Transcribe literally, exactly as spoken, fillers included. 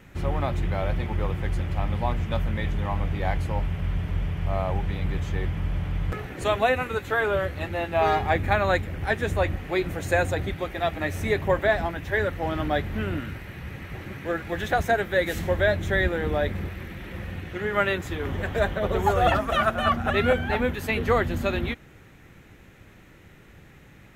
So we're not too bad. I think we'll be able to fix it in time. As long as there's nothing majorly wrong with the axle, uh, we'll be in good shape. So I'm laying under the trailer, and then uh, I kind of like, I just like waiting for sets. So I keep looking up, and I see a Corvette on a trailer pole, and I'm like, hmm. We're, we're just outside of Vegas, Corvette trailer, like, who do we run into? they, moved, they moved to Saint George in southern Utah.